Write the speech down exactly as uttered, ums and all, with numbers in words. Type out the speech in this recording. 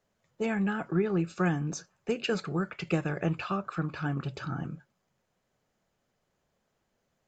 They are not really friends, they just work together and talk from time to time.